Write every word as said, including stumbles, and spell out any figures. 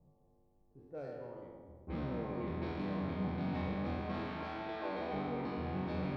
to stay volume.